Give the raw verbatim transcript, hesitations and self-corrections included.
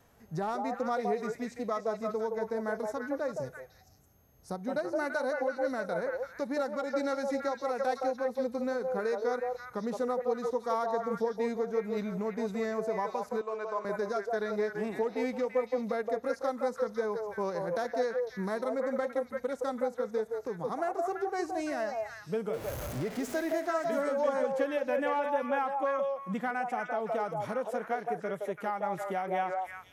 जहां भी तुम्हारी हेट स्पीच की बात आती है तो वो कहते हैं मैटर सब जुडाइज है, सब जुडाइज मैटर है, कोर्ट में मैटर है। तो फिर अकबरुद्दीन अवैसी के ऊपर अटैक के ऊपर उसमें तुमने खड़े कर कमिश्नर ऑफ पुलिस को कहा कि तुम फोर टीवी को जो नोटिस दिए हैं उसे वापस ले लो, नहीं तो हम एहतजाज करेंगे। फोर टीवी के ऊपर तुम बैठ के प्रेस कॉन्फ्रेंस करते हो, तो अटैक के मैटर में तुम बैठ के प्रेस कॉन्फ्रेंस करते हो, तो वहां मैटर सब जुडाइज नहीं आया। बिल्कुल, ये किस तरीके का जो है वो है। चलिए धन्यवाद। मैं आपको दिखाना चाहता हूँ कि आज भारत सरकार की तरफ से क्या अनाउंस किया गया।